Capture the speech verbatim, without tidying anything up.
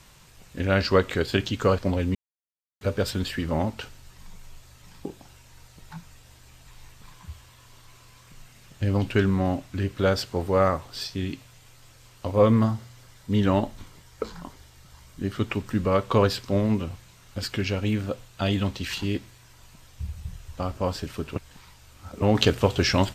Et là, je vois que celle qui correspondrait le mieux, la personne suivante. Éventuellement les places pour voir si Rome, Milan, les photos plus bas correspondent à ce que j'arrive à identifier par rapport à cette photo. Donc il y a de fortes chances